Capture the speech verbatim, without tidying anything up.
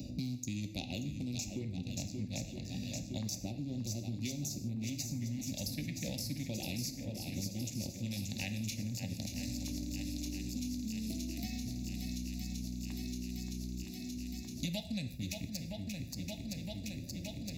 die Beeinigung der Spuren weiterleiten bleibt. Und darüber unterhalten wir uns in den nächsten Minuten ausführlich hier aus Südtirol eins und wünschen auch Ihnen einen schönen Tag. Ihr Wochenendfrühstück.